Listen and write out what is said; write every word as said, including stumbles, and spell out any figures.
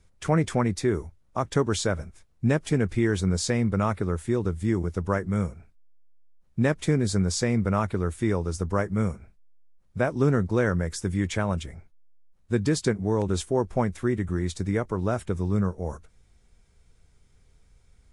twenty twenty-two, October seventh, Neptune appears in the same binocular field of view with the bright moon. Neptune is in the same binocular field as the bright moon. That lunar glare makes the view challenging. The distant world is four point three degrees to the upper left of the lunar orb.